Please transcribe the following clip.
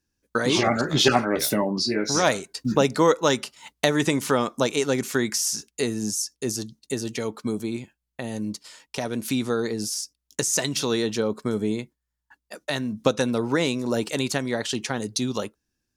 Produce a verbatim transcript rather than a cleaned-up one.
right? Genre, genre yeah. films, yes. Right. Like gore, like everything from like Eight-Legged Freaks is is a is a joke movie, and Cabin Fever is essentially a joke movie. And but then The Ring, like anytime you're actually trying to do like